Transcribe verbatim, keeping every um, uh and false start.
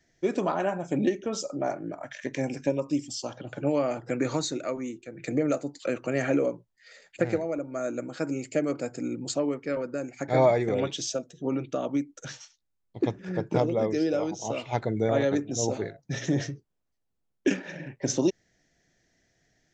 لقيته معانا احنا في الليكرز، مع مع كان كان لطيف الصراحه، كان كان هو كان بيهاصل قوي، كان كان بيعمل لقطات ايقونيه حلوه. فاكر مم. ماما لما لما خد الكاميرا بتاعت المصور كده وداها للحكم اه في ايوه ايوه. ماتش السلتيك، بيقول له انت عبيط. كانت كانت هبله لقطات قوي جميله قوي الصراحه، ما اعرفش الصراحه، الحكم ده كان عجبتني دماغه الصراحه. فين. كانت فضيحه.